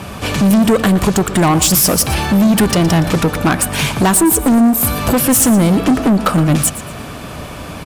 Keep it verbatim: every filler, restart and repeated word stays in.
wie du ein Produkt launchen sollst, wie du denn dein Produkt magst. Lass uns uns professionell und unkonventionell